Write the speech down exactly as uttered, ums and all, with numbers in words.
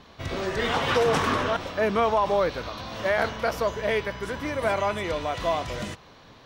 Ei me vaan voiteta. Ei, tässä on heitetty nyt hirveän rani jollain kaatoja.